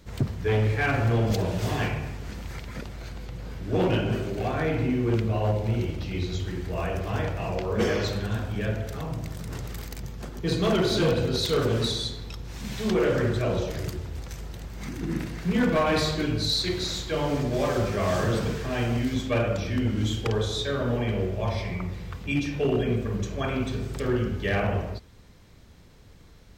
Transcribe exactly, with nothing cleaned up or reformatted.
They have no more wine. Woman, why do you involve me? Jesus replied, my hour has not yet come. His mother said to the servants, do whatever he tells you. Nearby stood six stone water jars, the kind used by the Jews for ceremonial washing, each holding from twenty to thirty gallons.